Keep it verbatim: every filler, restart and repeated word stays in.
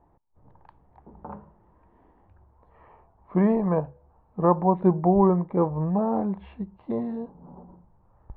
время работы боулинга в нальчике